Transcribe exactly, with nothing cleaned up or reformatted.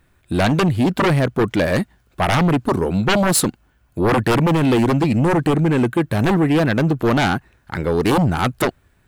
London Heathrow ஏர்போர்ட்ல பராமரிப்பு ரொம்ப மோசம். ஒரு டெர்மினல்ல இருந்து இன்னொரு டெர்மினலுக்கு டனல் வழியா நடந்து போனா அங்க ஒரே நாத்தம்.